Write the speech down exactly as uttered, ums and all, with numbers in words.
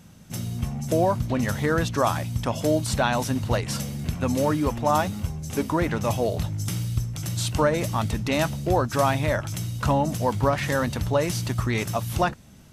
Or when your hair is dry, to hold styles in place. The more you apply, the greater the hold. Spray onto damp or dry hair. Comb or brush hair into place to create a flex.